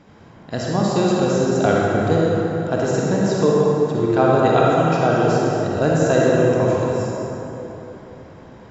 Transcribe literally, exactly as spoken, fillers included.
As more salespersons are recruited, participants hope to recover their upfront charges and earn sizable profits.